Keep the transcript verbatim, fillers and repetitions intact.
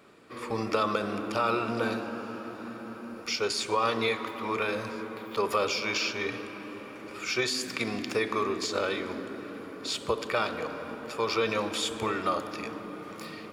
fundamentalne przesłanie, które towarzyszy wszystkim tego rodzaju spotkaniom, tworzeniom wspólnoty.